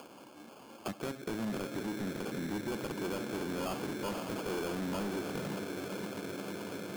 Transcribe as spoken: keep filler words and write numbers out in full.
Aquest és un requisit imprescindible per poder formular propostes sobre un nou disseny.